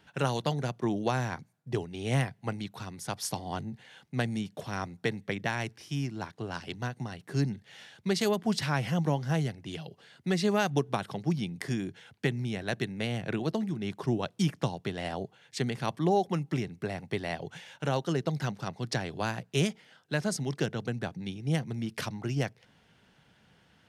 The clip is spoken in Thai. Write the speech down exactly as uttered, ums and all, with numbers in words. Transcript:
เราต้องรับรู้ว่าเดี๋ยวนี้มันมีความซับซ้อนมันมีความเป็นไปได้ที่หลากหลายมากมายขึ้นไม่ใช่ว่าผู้ชายห้ามร้องไห้อย่างเดียวไม่ใช่ว่าบทบาทของผู้หญิงคือเป็นเมียและเป็นแม่หรือว่าต้องอยู่ในครัวอีกต่อไปแล้วใช่ไหมครับโลกมันเปลี่ยนแปลงไปแล้วเราก็เลยต้องทำความเข้าใจว่าเอ๊ะแล้วถ้าสมมุติเกิดเราเป็นแบบนี้เนี่ยมันมีคำเรียก